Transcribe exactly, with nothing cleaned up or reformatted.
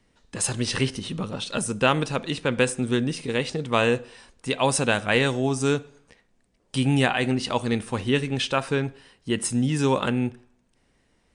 Das hat mich richtig überrascht. Also damit habe ich beim besten Willen nicht gerechnet, weil die Außer der Reihe Rose ging ja eigentlich auch in den vorherigen Staffeln jetzt nie so an